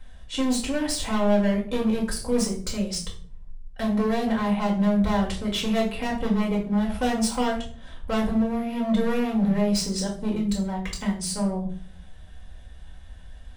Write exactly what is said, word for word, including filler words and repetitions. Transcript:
She was dressed, however, in exquisite taste, and then I had no doubt that she had captivated my friend's heart by the more enduring graces of the intellect and soul.